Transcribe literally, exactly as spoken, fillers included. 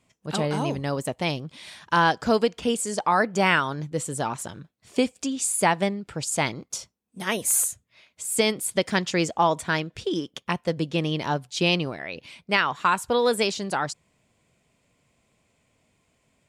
which oh, I didn't oh. even know was a thing. Uh, COVID cases are down. This is awesome. fifty-seven percent. Nice. Since the country's all-time peak at the beginning of January. Now, hospitalizations are